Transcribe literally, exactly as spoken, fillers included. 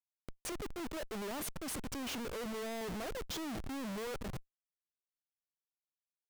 Typically getting less precipitation overall might actually be more